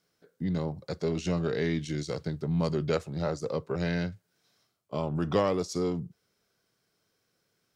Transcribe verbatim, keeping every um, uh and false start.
you know, at those younger ages, I think the mother definitely has the upper hand, um, regardless of